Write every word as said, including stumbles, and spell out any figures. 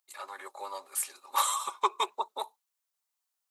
あの旅行なんですけれども